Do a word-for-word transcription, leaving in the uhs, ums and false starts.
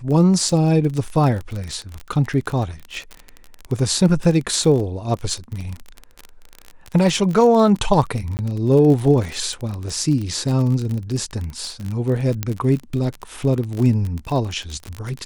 one side of the fireplace of a country cottage, with a sympathetic soul opposite me, and I shall go on talking in a low voice while the sea sounds in the distance, and overhead the great black flood of wind polishes the bright